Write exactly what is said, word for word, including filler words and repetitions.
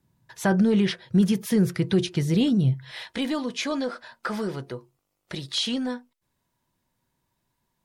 С одной лишь медицинской точки зрения привел ученых к выводу: причина